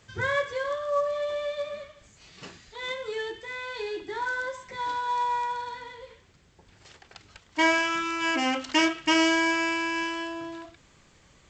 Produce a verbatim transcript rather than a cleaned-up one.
Spread your wings and you take the sky.